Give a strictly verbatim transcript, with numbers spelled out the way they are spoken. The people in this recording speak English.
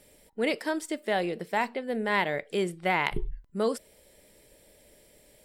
When it comes to failure, the fact of the matter is that most